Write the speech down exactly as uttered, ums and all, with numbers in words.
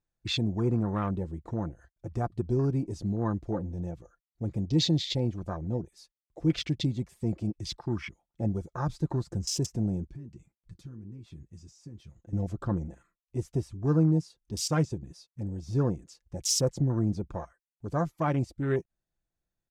waiting around every corner. Adaptability is more important than ever. When conditions change without notice, quick strategic thinking is crucial. And with obstacles consistently impending, determination is essential in overcoming them. It's this willingness, decisiveness, and resilience that sets Marines apart. With our fighting spirit,